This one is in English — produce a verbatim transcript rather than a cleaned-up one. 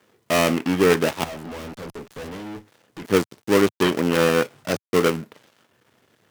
um, eager to have more intensive training, because Florida State, when you're at sort of